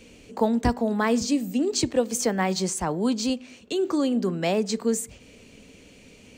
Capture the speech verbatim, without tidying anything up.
Conta com mais de vinte profissionais de saúde, incluindo médicos